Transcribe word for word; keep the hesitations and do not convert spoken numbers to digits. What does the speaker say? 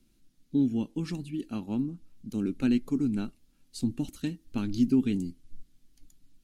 On voit aujourd'hui à Rome, dans le palais Colonna, son portrait par Guido Reni.